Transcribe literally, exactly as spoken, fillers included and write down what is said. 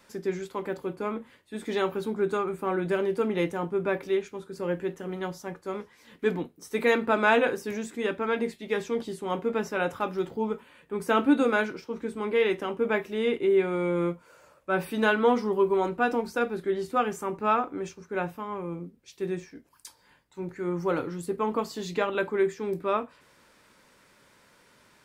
C'était juste en quatre tomes. C'est juste que j'ai l'impression que le, tome, enfin, le dernier tome il a été un peu bâclé. Je pense que ça aurait pu être terminé en cinq tomes. Mais bon, c'était quand même pas mal. C'est juste qu'il y a pas mal d'explications qui sont un peu passées à la trappe, je trouve. Donc c'est un peu dommage. Je trouve que ce manga il a été un peu bâclé. Et euh, bah, finalement je vous le recommande pas tant que ça parce que l'histoire est sympa. Mais je trouve que la fin, euh, j'étais déçue. Donc euh, voilà, je sais pas encore si je garde la collection ou pas.